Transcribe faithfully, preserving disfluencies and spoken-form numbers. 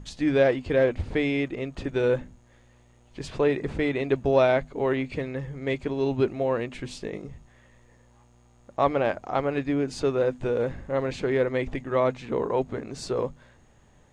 just do that. You could have it fade into the, just play it fade into black, or you can make it a little bit more interesting. I'm gonna I'm gonna do it so that the I'm gonna show you how to make the garage door open. So